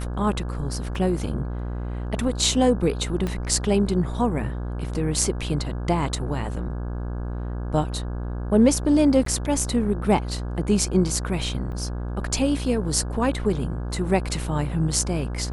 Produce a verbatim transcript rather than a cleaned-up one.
articles of clothing, at which Slowbridge would have exclaimed in horror if the recipient had dared to wear them. But when Miss Belinda expressed her regret at these indiscretions, Octavia was quite willing to rectify her mistakes.